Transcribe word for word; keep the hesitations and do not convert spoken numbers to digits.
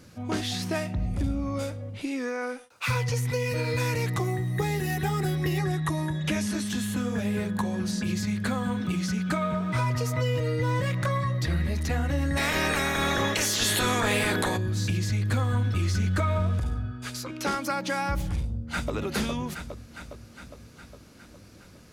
Wish that you were here. I just need to let it go, waiting on a miracle. Guess it's just the way it goes. Easy come, easy go. I just need to let it go. Turn it down and let it out. It's just the way it goes. Easy come, easy go. Sometimes I drive a little too